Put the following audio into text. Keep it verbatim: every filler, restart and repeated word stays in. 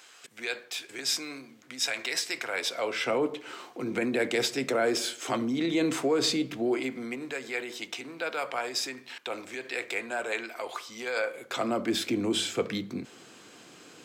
wird wissen, wie sein Gästekreis ausschaut. Und wenn der Gästekreis Familien vorsieht, wo eben minderjährige Kinder dabei sind, dann wird er generell auch hier Cannabisgenuss verbieten.